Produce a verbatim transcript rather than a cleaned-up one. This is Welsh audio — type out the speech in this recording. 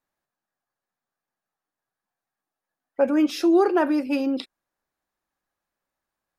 Rydw i'n siŵr na fydd hi'n